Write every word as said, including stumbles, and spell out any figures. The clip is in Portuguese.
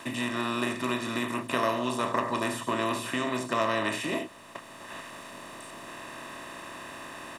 de leitura de livro que ela usa para poder escolher os filmes que ela vai investir?